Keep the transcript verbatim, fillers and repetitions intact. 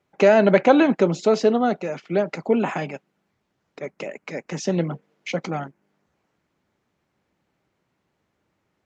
ك- انا بتكلم كمستوى سينما، كافلام، ككل حاجه، ك... ك... ك... كسينما بشكل عام.